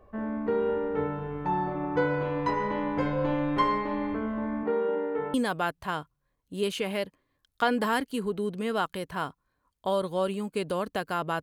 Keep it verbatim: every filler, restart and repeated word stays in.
آباد تھا یہ شہر قندھار کی حدود میں واقع تھا اور غوریوں کے دور تک آباد